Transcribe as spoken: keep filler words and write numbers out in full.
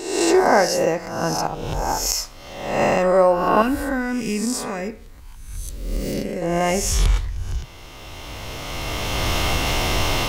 Started on top of that. And roll one firm, even swipe. Nice.